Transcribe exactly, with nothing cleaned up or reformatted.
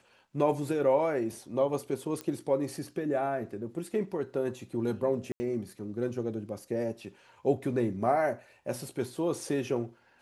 novos heróis, novas pessoas que eles podem se espelhar, entendeu? Por isso que é importante que o LeBron James, que é um grande jogador de basquete, ou que o Neymar, essas pessoas sejam